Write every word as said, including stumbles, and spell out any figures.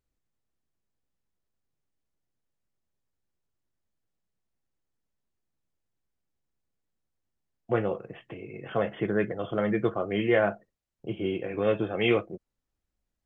Bueno, este, déjame decirte que no solamente tu familia y algunos de tus amigos,